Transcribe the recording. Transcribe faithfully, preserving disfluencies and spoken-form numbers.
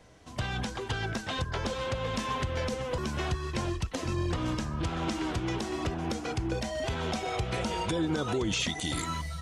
Дальнобойщики.